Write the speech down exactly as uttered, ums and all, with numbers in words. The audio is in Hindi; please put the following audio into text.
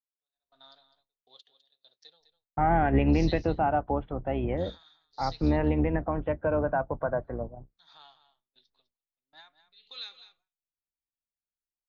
बना रहा हूँ, पोस्ट वगैरह करते रहो। हाँ लिंक्डइन पे तो सारा पोस्ट होता ही है, आप मेरा लिंक्डइन अकाउंट चेक करोगे तो आपको पता चलेगा। हाँ हाँ बिल्कुल, मैं आप बिल्कुल आप